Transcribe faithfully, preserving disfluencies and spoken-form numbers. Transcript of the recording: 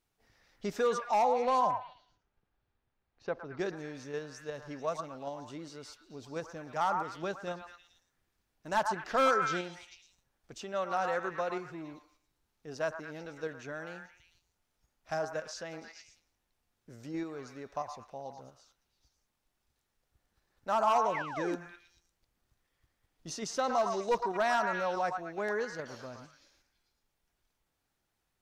He feels all alone. Except for the good news is that he wasn't alone. Jesus was with him. God was with him. And that's encouraging. But you know, not everybody who is at the end of their journey has that same view as the Apostle Paul does. Not all of them do. You see, some of them will look around and they'll like, well, where is everybody?